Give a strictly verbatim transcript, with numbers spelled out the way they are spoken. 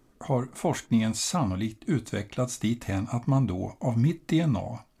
har forskningen sannolikt utvecklats dithän att man då av mitt D N A